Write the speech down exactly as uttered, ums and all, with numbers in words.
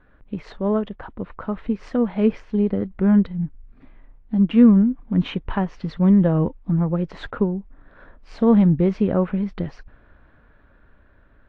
He swallowed a cup of coffee so hastily that it burned him, and June, when she passed his window on her way to school, saw him busy over his desk.